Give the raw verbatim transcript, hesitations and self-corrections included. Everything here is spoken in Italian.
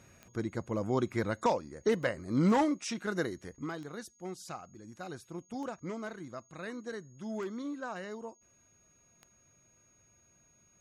per i capolavori che raccoglie. Ebbene, non ci crederete, ma il responsabile di tale struttura non arriva a prendere duemila euro